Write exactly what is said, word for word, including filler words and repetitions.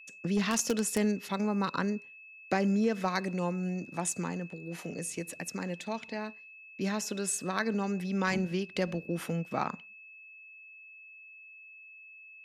wie hast du das denn, fangen wir mal an, bei mir wahrgenommen, was meine Berufung ist jetzt als meine Tochter? Wie hast du das wahrgenommen, wie mein Weg der Berufung war?